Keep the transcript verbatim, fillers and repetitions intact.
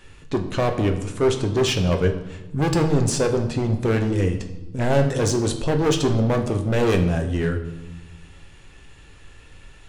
copy of the first edition of it, written in seventeen thirty-eight, and as it was published in the month of May in that year,